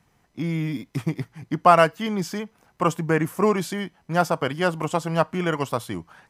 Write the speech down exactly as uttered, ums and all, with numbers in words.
η, η, η παρακίνηση προς την περιφρούρηση μιας απεργίας μπροστά σε μια πύλη εργοστασίου.